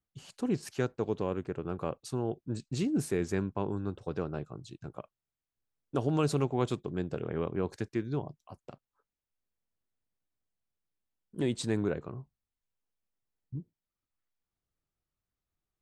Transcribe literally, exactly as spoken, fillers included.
一人付き合ったことはあるけど、なんか、その、じ人生全般云々とかではない感じ。なんか、なほんまにその子がちょっとメンタルが弱弱くてっていうのはあった。いや、一年ぐらいかな。ん